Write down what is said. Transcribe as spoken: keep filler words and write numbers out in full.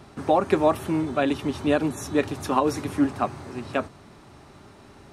Bord geworfen, weil ich mich nirgends wirklich zu Hause gefühlt habe. Also ich habe